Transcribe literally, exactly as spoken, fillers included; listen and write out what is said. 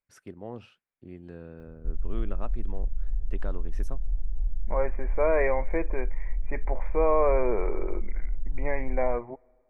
ce qu'il mange, il euh, brûle rapidement des calories, c'est ça? Ouais, c'est ça. Et en fait, euh, c'est pour ça, euh, bien, il a voulu